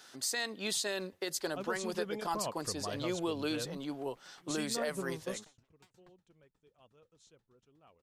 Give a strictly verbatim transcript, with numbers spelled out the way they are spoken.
sin, you sin, it's going to bring with it the consequences, and you will lose, then. and you will lose See, everything. Could afford to make the other a separate allowance.